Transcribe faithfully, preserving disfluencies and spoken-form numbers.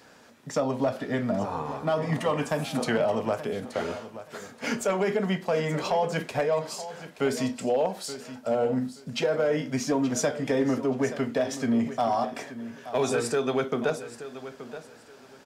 Because I'll have left it in now. Oh, now that you've drawn attention to it, I'll have left it in. So we're going to be playing Hordes of Chaos versus Dwarfs. Um, Jebe, this is only the second game of the Whip of Destiny arc. Oh, is there still the Whip of Destiny?